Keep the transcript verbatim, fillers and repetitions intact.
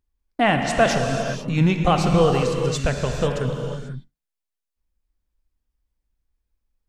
and especially the unique possibilities of the spectral filter.